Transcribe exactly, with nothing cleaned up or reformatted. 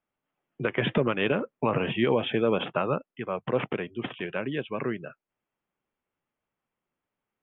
D'aquesta manera, la regió va ser devastada i la pròspera indústria agrària es va arruïnar.